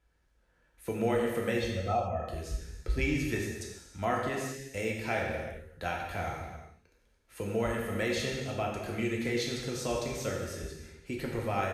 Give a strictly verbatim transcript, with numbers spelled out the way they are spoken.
For more information about Marcus, please visit marcus a kyler dot com. For more information about the communications consulting services he can provide